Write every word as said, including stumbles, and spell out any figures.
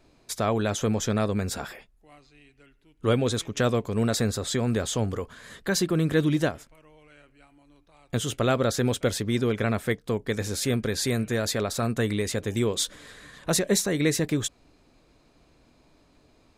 hasta su emocionado mensaje. Lo hemos escuchado con una sensación de asombro, casi con incredulidad. En sus palabras hemos percibido el gran afecto que desde siempre siente hacia la Santa Iglesia de Dios, hacia esta iglesia que usted